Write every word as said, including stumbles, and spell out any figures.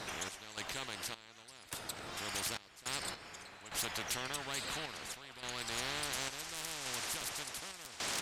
There's Nelly Cummings high on the left. Dribbles out top. Whips it to Turner, right corner. Three ball in the air and in the hole. Justin Turner